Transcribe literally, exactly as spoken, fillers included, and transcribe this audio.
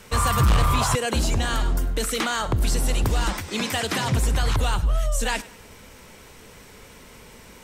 Pensava que era fixe ser original. Pensei mal, fiz a ser igual. Imitar o tal para ser tal e qual. Será que